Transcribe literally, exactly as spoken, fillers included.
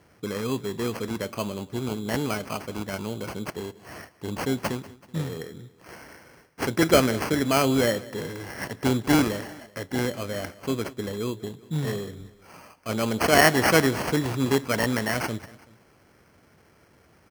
lave ved, det er jo fordi, der kommer nogle penge en anden vej fra, fordi der er nogen, der synes, det, det er en fed ting. Mm. Øh, så det gør man selvfølgelig meget ud af, at, øh, at det er en del af, af det at være fodboldspiller i O B. Mm. Øh, og når man så er det, så er det jo selvfølgelig sådan lidt, hvordan man er som